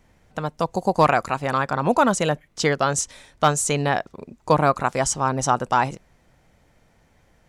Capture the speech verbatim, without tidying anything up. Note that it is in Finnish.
Välttämättä ole koko koreografian aikana mukana sille cheer-tanssin koreografiassa, vaan ne saatetaan